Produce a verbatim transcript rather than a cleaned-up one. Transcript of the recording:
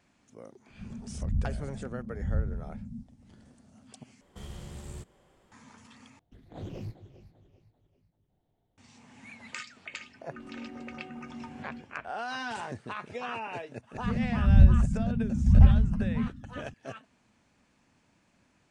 But fuck that. I just wasn't sure if everybody heard it or not. Ah, God. Yeah, that is so disgusting.